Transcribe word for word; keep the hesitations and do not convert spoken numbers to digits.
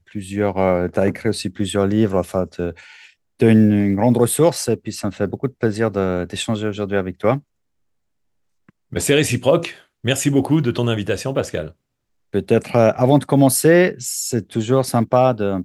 plusieurs, tu as écrit aussi plusieurs livres, enfin, tu as une, une grande ressource et puis ça me fait beaucoup de plaisir de- d'échanger aujourd'hui avec toi. Ben, c'est réciproque. Merci beaucoup de ton invitation, Pascal. Peut-être euh, avant de commencer, c'est toujours sympa de